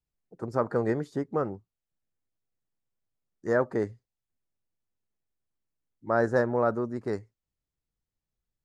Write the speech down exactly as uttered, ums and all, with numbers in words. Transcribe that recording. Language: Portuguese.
Tu não sabe o que é um game stick, mano? E é o quê? Mas é emulador de quê?